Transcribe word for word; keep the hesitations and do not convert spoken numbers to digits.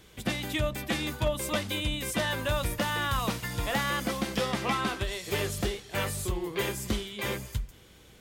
Vždyť od tý poslední jsem dostal ránu do hlavy. Hvězdy a souhvězdí